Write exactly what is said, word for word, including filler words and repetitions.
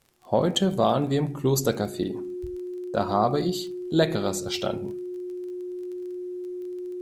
Heute waren wir im Klostercafe, da habe ich Leckeres erstanden.